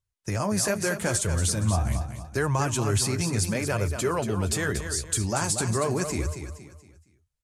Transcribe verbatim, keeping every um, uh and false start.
They always have their customers in mind. Their modular seating is made out of durable materials to last and grow with you.